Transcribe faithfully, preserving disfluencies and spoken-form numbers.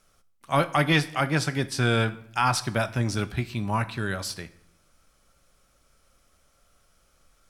I, I guess I guess I get to ask about things that are piquing my curiosity.